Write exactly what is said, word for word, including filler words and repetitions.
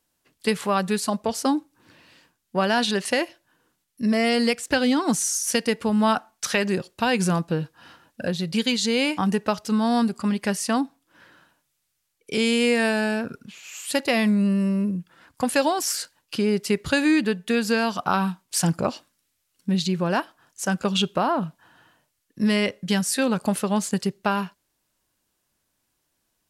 des fois deux cents pour cent. Voilà, je l'ai fait. Mais l'expérience, c'était pour moi très dur. Par exemple, euh, j'ai dirigé un département de communication et euh, c'était une conférence qui était prévue de deux heures à cinq heures. Mais je dis voilà, cinq heures je pars. Mais bien sûr, la conférence n'était pas